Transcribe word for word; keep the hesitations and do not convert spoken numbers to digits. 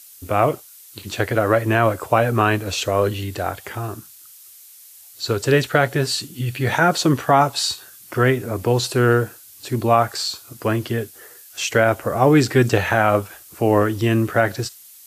about. You can check it out right now at quiet mind astrology dot com. So today's practice, if you have some props, great, a bolster, two blocks, a blanket, a strap are always good to have for yin practice.